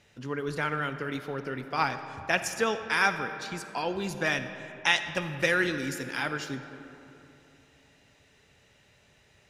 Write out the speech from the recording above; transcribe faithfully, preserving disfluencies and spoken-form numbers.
when it was down around thirty-four, thirty-five. That's still average. He's always been, at the very least, an average three